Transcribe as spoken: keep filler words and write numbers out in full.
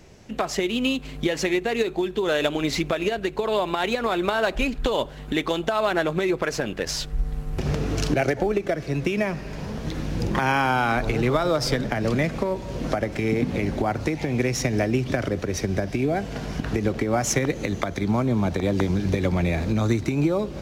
Pacerini y al secretario de Cultura de la Municipalidad de Córdoba, Mariano Almada, que esto le contaban a los medios presentes. La República Argentina ha elevado hacia a la UNESCO para que el cuarteto ingrese en la lista representativa de lo que va a ser el patrimonio material de, de la humanidad. Nos distinguió